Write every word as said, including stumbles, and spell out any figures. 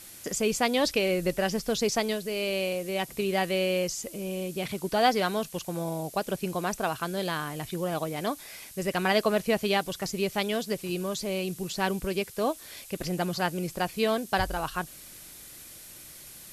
Seis años que detrás de estos seis años de, de actividades eh, ya ejecutadas llevamos pues como cuatro o cinco más trabajando en la, en la figura de Goya, ¿no? Desde Cámara de Comercio hace ya pues casi diez años decidimos eh, impulsar un proyecto que presentamos a la Administración para trabajar